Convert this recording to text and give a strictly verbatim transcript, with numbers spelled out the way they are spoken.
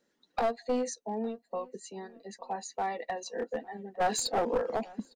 Of these, only Poblacion is classified as urban and the rest are rural.